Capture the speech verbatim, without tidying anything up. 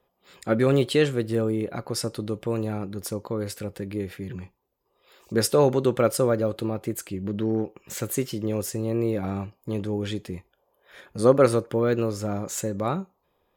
Aby oni tiež vedeli, ako sa to doplňa do celkovej stratégie firmy. Bez toho budú pracovať automaticky, budú sa cítiť neocenení a nedôležití. Zober zodpovednosť za seba